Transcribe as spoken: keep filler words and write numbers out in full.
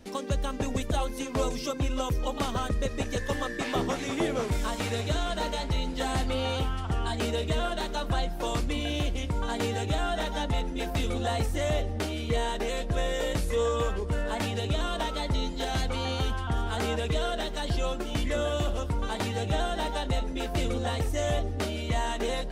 Come back and be without zero. Show me love on my heart, baby, yeah, come and be my holy hero. I need a girl that can ginger me. I need a girl that can fight for me. I need a girl that can make me feel like say me, yeah, they place so. I need a girl that can ginger me. I need a girl that can show me love. I need a girl that can make me feel like say me, yeah, they